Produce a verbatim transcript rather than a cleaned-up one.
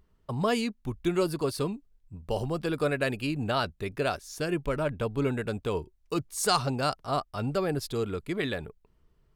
అమ్మాయి పుట్టినరోజు కోసం బహుమతులు కొనడానికి నా దగ్గర సరిపడా డబ్బులుండటంతో ఉత్సాహంగా ఆ అందమైన స్టోర్లోకి వెళ్ళాను.